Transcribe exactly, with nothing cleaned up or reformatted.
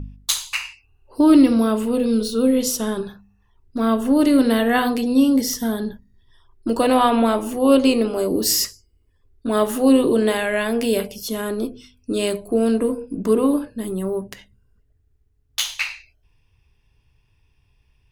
Huu ni mwavuli mzuri sana. Mwavuli una rangi nyingi sana. Mkono wa mwavuli ni mweusi. Mwavuli una rangi ya kijani, nyekundu, bluu na nyeupe.